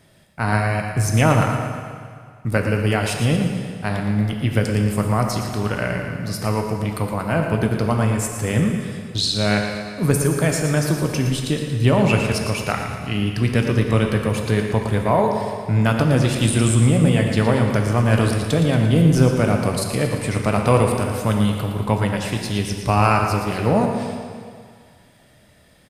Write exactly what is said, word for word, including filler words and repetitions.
E, zmiana. Wedle wyjaśnień e, i wedle informacji, które zostały opublikowane, podyktowana jest tym, że wysyłka es em esów oczywiście wiąże się z kosztami i Twitter do tej pory te koszty pokrywał. Natomiast jeśli zrozumiemy, jak działają tak zwane rozliczenia międzyoperatorskie, bo przecież operatorów telefonii komórkowej na świecie jest bardzo wielu,